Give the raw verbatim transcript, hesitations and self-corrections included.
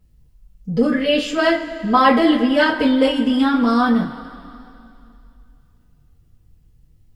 धुर्रेश्वर model रिया पिल्लई दियां मां न।